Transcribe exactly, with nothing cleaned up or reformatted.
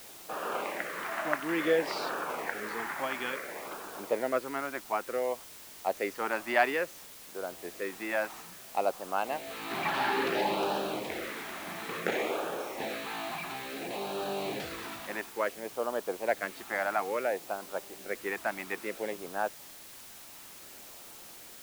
Rodriguez desde Fuego. Entreno más o menos de cuatro a seis horas diarias durante seis días a la semana. El squash no es solo meterse a la cancha y pegar a la bola, es tan, requiere también de tiempo en el gimnasio.